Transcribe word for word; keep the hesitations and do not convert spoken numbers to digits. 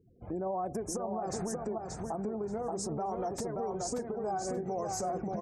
You know, I did something last week that I'm really nervous about, and I can't really sleep at night anymore, son.